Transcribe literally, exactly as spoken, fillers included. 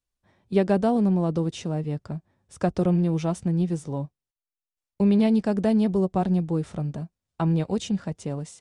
Я гадала на молодого человека, с которым мне ужасно не везло. У меня никогда не было парня-бойфренда, а мне очень хотелось.